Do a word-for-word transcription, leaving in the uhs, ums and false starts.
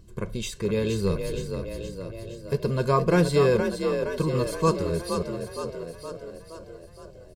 практической реализации. Это многообразие трудно схватывается.